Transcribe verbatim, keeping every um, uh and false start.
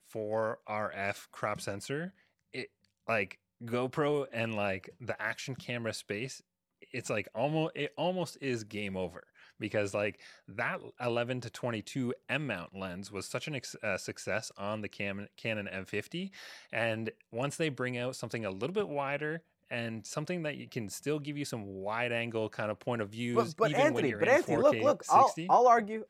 four R F crop sensor, it like GoPro and like the action camera space, it's like almost it almost is game over, because like that eleven to twenty-two M mount lens was such an ex- uh, success on the Cam- Canon M fifty, and once they bring out something a little bit wider and something that you can still give you some wide angle kind of point of views, but, but even Anthony, when you're but in Anthony, four K look, look, I'll, I'll argue,